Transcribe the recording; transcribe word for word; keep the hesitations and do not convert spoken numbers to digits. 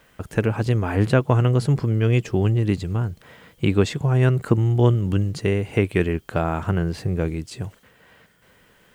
낙태를 하지 말자고 하는 것은 분명히 좋은 일이지만 이것이 과연 근본 문제의 해결일까 하는 생각이지요.